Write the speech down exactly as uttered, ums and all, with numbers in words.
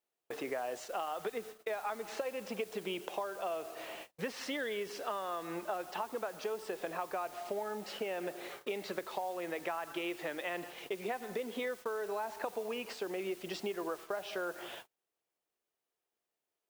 with you guys. Uh, but if, uh, I'm excited to get to be part of this series um, uh, talking about Joseph and how God formed him into the calling that God gave him. And if you haven't been here for the last couple weeks, or maybe if you just need a refresher,